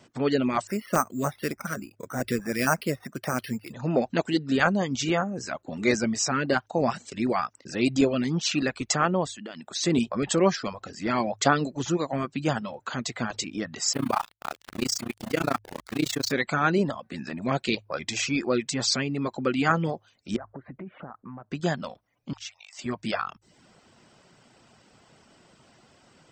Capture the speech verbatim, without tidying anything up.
pamoja na maafisa wa serikali wakati wa ziara yake ya siku tatu nchini humo na kujadiliana njia za kuongeza misaada kwa waathiriwa. Zaidi ya wananchi laki tano wa Sudani Kusini wametoroshwa makazi yao tangu kuzuka kwa mapigano katikati ya Desemba. Alhamisi wiki jana, wawakilishi wa serikali na wapinzani wake walitishi walitia saini makubaliano ya kusitisha mapigano nchini Ethiopia.